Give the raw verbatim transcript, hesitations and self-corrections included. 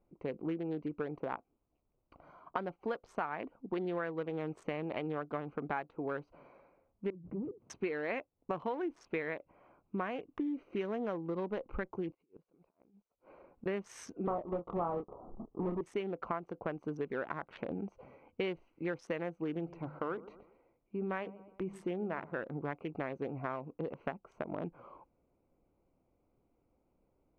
leading you deeper into that. On the flip side, when you are living in sin and you are going from bad to worse, the good spirit, the Holy Spirit, might be feeling a little bit prickly to you sometimes. This might look like maybe seeing the consequences of your actions. If your sin is leading to hurt, you might be seeing that hurt and recognizing how it affects someone.